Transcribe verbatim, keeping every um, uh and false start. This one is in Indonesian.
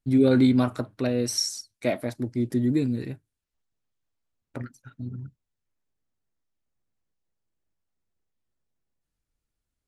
jual di marketplace kayak Facebook gitu juga enggak ya? Penasaran.